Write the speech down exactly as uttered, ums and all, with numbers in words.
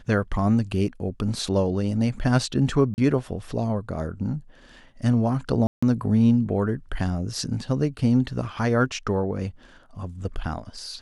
Thereupon the gate opened slowly, and they passed into a beautiful flower garden, and walked along the green-bordered paths until they came to the high arched doorway of the palace.